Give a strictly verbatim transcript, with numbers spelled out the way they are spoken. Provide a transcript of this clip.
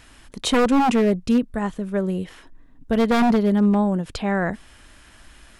The children drew a deep breath of relief, but it ended in a moan of terror.